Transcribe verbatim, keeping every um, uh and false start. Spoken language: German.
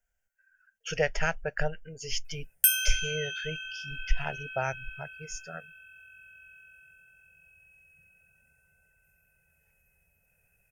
Zu der Tat bekannten sich die Tehriki-Taliban Pakistan.